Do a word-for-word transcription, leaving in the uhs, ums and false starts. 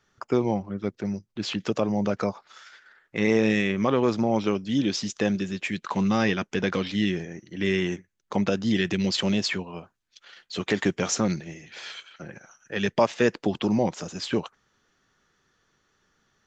Exactement, exactement. Je suis totalement d'accord. Et malheureusement, aujourd'hui, le système des études qu'on a et la pédagogie, euh, il est, comme tu as dit, il est démotionné sur, euh, sur quelques personnes. Et euh, elle n'est pas faite pour tout le monde, ça c'est sûr.